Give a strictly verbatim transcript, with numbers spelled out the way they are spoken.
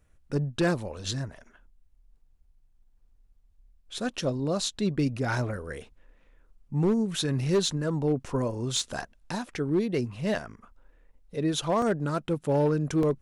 The devil is in him. Such a lusty beguilery moves in his nimble prose that after reading him, it is hard not to fall into a